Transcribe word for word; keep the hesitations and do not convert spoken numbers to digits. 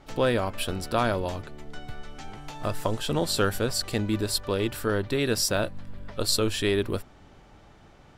Display options dialog. A functional surface can be displayed for a data set associated with